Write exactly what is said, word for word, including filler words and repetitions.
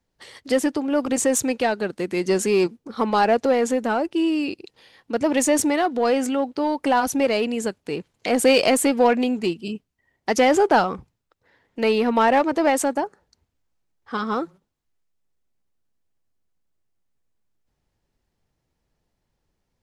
जैसे तुम लोग रिसेस में क्या करते थे? जैसे हमारा तो ऐसे था कि मतलब रिसेस में ना बॉयज लोग तो क्लास में रह ही नहीं सकते, ऐसे ऐसे वार्निंग थी कि। अच्छा ऐसा था। नहीं हमारा मतलब ऐसा था। हाँ हाँ।